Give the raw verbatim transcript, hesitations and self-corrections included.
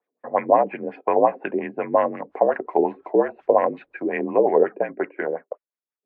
Homogeneous velocities among particles corresponds to a lower temperature.